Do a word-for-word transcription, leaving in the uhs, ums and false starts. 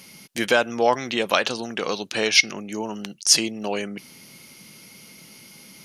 Wir werden morgen die Erweiterung der Europäischen Union um zehn neue Mitglieder